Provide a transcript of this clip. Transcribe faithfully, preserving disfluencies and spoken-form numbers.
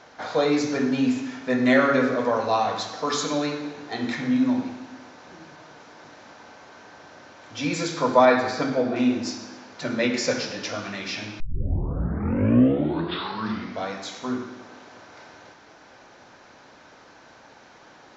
plays beneath the narrative of our lives, personally and communally. Jesus provides a simple means to make such a determination. By its fruit.